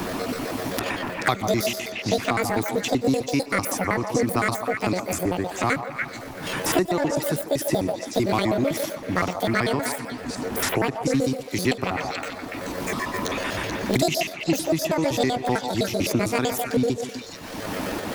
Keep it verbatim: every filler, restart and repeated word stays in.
A když vycházel z učedníky a samotným zástupem Zemedeca, seděl u cesty syn Timajův, Bartimajos, slepý žebrák. Když uslyšel, že je to Ježíš Nazarecký,